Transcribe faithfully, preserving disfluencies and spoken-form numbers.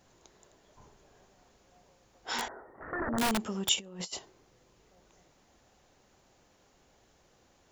у меня не получилось